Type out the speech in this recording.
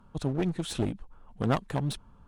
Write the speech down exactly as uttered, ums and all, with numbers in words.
Not a wink of sleep, when up comes